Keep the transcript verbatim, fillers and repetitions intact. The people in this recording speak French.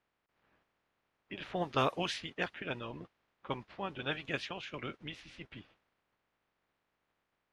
Il fonda aussi Herculanum comme point de navigation sur le Mississippi.